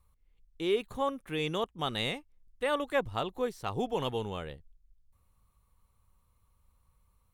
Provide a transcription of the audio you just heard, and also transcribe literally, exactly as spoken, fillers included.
এইখন ট্ৰেইনত মানে তেওঁলোকে ভালকৈ চাহো বনাব নোৱাৰে!